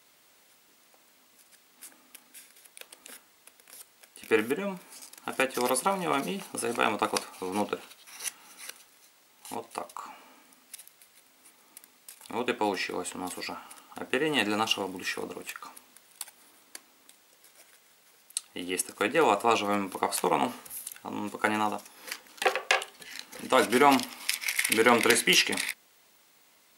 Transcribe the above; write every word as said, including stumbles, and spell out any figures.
Теперь берем, опять его разравниваем и загибаем вот так вот внутрь. Вот так. Вот и получилось у нас уже оперение для нашего будущего дротика. Есть такое дело, отваживаем пока в сторону, пока не надо. Итак, берем, берем три спички.